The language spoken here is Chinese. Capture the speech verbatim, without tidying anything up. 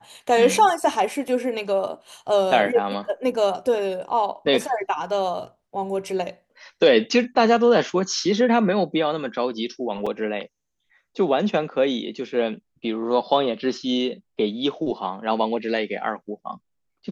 感觉嗯，上一次还是就是那个塞呃，瑞尔达吗？那个对奥那个塞尔达的王国之泪。对，就大家都在说，其实他没有必要那么着急出王国之泪，就完全可以，就是比如说荒野之息给一护航，然后王国之泪给二护航，